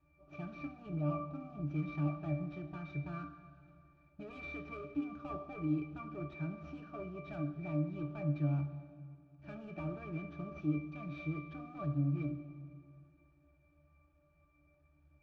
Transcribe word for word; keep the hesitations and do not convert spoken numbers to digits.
强生疫苗供应减少百分之八十八。纽约市推病后护理，帮助长期后遗症染疫患者。康尼岛乐园重启，暂时周末营运。